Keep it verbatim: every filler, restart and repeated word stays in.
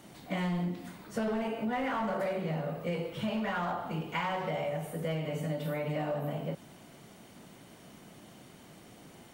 And so when it went out on the radio, it came out the ad day. That's the day they sent it to radio, and they get